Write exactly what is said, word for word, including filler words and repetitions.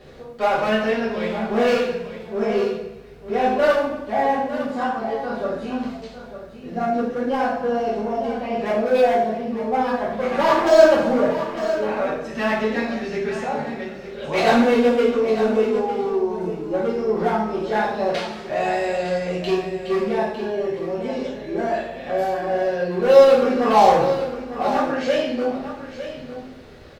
Güey, güey, pierdão, é, não sabe fazer tão sozinho. Dá meu cunhado, como ele tem cabelo, tem bomada, cabelo pura. C'était un quelqu'un qui faisait que ça? Oui, il y avait il y avait il y avait des gens qui qui qui comment dire le le bricolage. On a